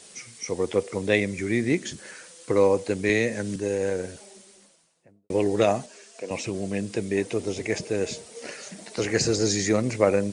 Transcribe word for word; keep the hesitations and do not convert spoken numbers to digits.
sobretot, com dèiem, jurídics, però també hem de, hem de valorar que en el seu moment també totes aquestes, totes aquestes decisions varen